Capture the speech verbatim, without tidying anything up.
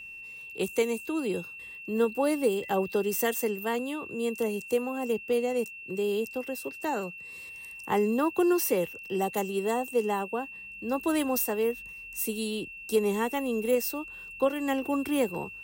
está en estudio. No puede autorizarse el baño mientras estemos a la espera de, de estos resultados. Al no conocer la calidad del agua, no podemos saber si quienes hagan ingreso corren algún riesgo.